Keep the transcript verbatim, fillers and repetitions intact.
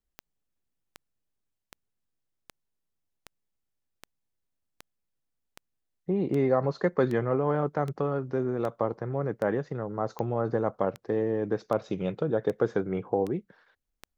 Sí, y digamos que pues yo no lo veo tanto desde la parte monetaria, sino más como desde la parte de esparcimiento, ya que pues es mi hobby.